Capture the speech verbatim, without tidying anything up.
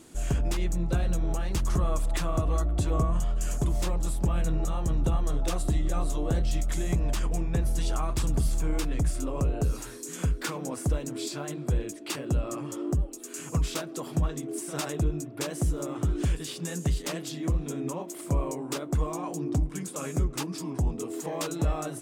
Neben deinem Minecraft-Charakter, du frontest meinen Namen damit, dass die ja so edgy klingen und nennst dich Atem des Phönix, lol. Komm aus deinem Scheinweltkeller und schreib doch mal die Zeilen besser. Ich nenn dich edgy und nen Opfer-Rapper und du bringst eine Grundschulrunde voller